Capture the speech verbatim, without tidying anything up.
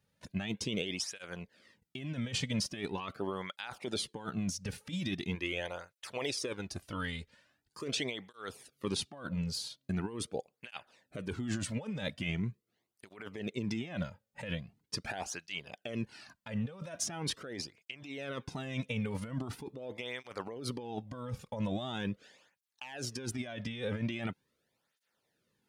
nineteen eighty-seven, in the Michigan State locker room after the Spartans defeated Indiana twenty-seven to three, clinching a berth for the Spartans in the Rose Bowl. Now, had the Hoosiers won that game, it would have been Indiana heading to Pasadena. And I know that sounds crazy. Indiana playing a November football game with a Rose Bowl berth on the line, as does the idea of Indiana